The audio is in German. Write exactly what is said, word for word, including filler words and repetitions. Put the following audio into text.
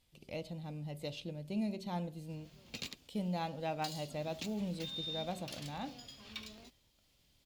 Die Eltern haben halt sehr schlimme Dinge getan mit diesen Kindern oder waren halt selber drogensüchtig oder was auch immer.